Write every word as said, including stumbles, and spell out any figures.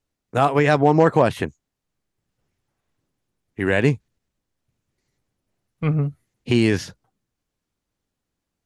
Now we have one more question. You ready? Mm-hmm. He is